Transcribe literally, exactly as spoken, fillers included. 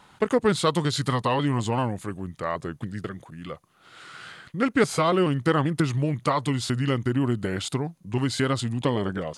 perché ho pensato che si trattava di una zona non frequentata e quindi tranquilla. Nel piazzale ho interamente smontato il sedile anteriore destro, dove si era seduta la ragazza.